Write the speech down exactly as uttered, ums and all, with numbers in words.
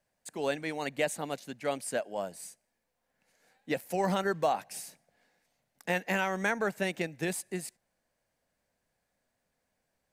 School. Anybody want to guess how much the drum set was? Yeah, four hundred bucks. And, and I remember thinking, this is